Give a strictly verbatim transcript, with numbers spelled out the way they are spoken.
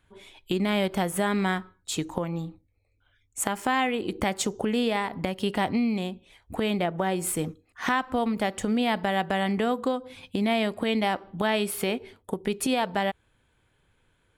inayotazama jikoni. Safari itachukulia dakika nne kwenda Bwaise. Hapo mtatumia barabara ndogo inayokwenda Bwaise kupitia barabara